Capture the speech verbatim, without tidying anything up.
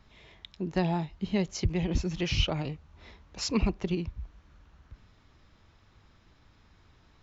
Да, я тебе разрешаю, посмотри.